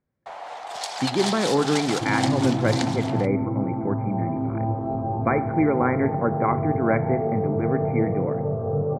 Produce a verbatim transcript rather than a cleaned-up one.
Begin by ordering your at-home impression kit today for only fourteen ninety-five. Bite Clear aligners are doctor-directed and delivered to your door.